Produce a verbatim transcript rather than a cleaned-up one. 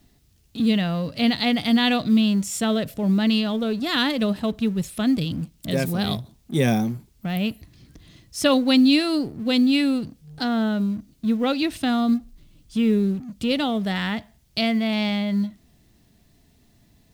you know, and, and, and I don't mean sell it for money, although, yeah, it'll help you with funding as Definitely. well. Yeah. Right? So when you, when you, um, you wrote your film, you did all that, and then